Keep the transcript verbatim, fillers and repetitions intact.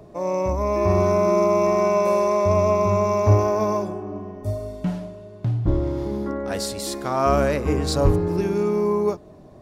Oh, I see skies of blue